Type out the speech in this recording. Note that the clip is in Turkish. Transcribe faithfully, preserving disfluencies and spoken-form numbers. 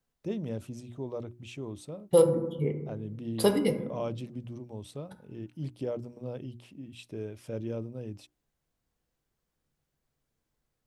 Değil mi? Yani fiziki olarak bir şey olsa, Tabii ki. hani bir e, Tabii. acil bir durum olsa, e, ilk yardımına, ilk işte feryadına yetiş.